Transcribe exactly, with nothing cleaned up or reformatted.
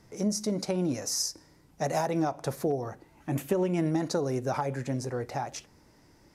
instantaneous at adding up to four and filling in mentally the hydrogens that are attached.